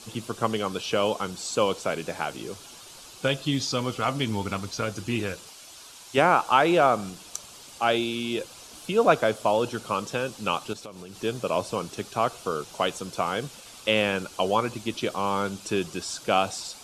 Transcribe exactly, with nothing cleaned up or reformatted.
Thank you for coming on the show. I'm so excited to have you. Thank you so much for having me, Morgan. I'm excited to be here. Yeah, I um, I feel like I've followed your content, not just on LinkedIn, but also on TikTok for quite some time. And I wanted to get you on to discuss